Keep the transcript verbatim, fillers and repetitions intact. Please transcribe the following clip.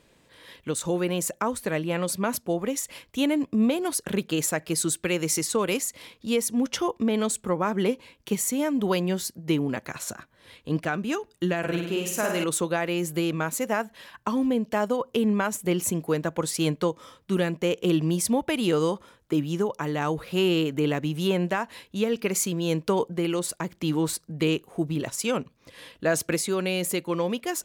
Los jóvenes australianos más pobres tienen menos riqueza que sus predecesores y es mucho menos probable que sean dueños de una casa. En cambio, la riqueza de los hogares de más edad ha aumentado en más del cincuenta por ciento durante el mismo periodo debido al auge de la vivienda y al crecimiento de los activos de jubilación. Las presiones económicas